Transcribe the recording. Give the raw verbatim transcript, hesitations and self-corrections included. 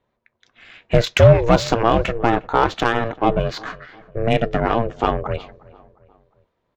His tomb was surmounted by a cast-iron obelisk made at the round foundry.